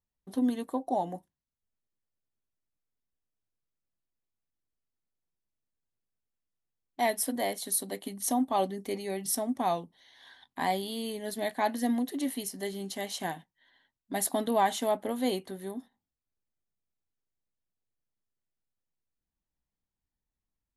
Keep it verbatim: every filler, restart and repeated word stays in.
Tanto milho que eu como. É, do Sudeste, eu sou daqui de São Paulo, do interior de São Paulo. Aí nos mercados é muito difícil da gente achar. Mas quando acho, eu aproveito, viu?